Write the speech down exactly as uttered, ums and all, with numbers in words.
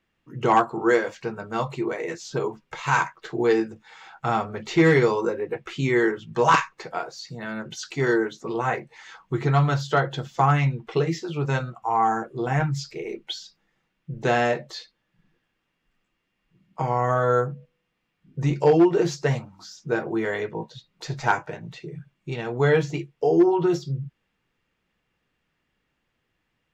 dark rift in the Milky Way is so packed with uh, material that it appears black to us, you know, and obscures the light. We can almost start to find places within our landscapes that are the oldest things that we are able to, to tap into. You know, where's the oldest